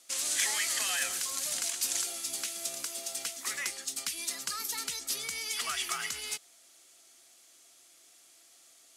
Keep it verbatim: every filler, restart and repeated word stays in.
Throwing fire. Grenade. Flashbang.